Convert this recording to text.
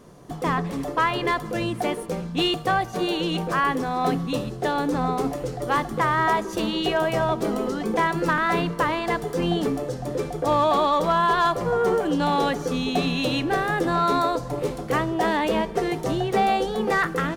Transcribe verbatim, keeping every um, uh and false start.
パイナプリンセス愛しいあの人の私を呼ぶ歌マイパイナプリンオアフの島の輝く綺麗な